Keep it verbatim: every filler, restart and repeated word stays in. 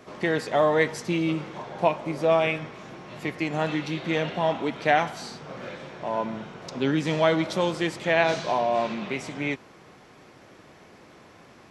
Pierce R X T puck design, fifteen hundred G P M pump with C A Fs. Um, the reason why we chose this cab, um, basically